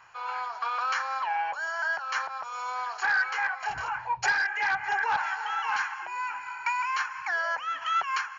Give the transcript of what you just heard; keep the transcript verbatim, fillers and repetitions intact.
Turn down for what? Turn down for what?